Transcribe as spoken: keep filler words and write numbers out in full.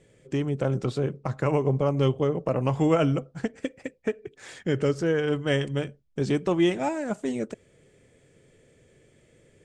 Steam y tal, entonces acabo comprando el juego para no jugarlo. Entonces me, me, me siento bien, ah, fíjate.